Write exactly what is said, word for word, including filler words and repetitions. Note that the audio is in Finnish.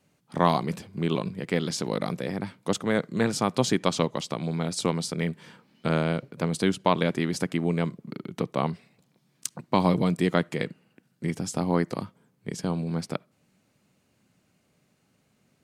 raamit, milloin ja kelle se voidaan tehdä. Koska me, meillä saa tosi tasokasta mun mielestä Suomessa niin öö, tämmöistä just palliatiivista kivun ja tota, pahoinvointia ja kaikkea niitä sitä hoitoa. Niin se on mun mielestä